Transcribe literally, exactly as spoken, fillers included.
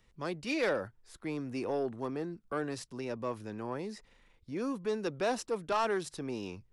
"My dear," screamed the old woman earnestly above the noise, "you've been the best of daughters to me.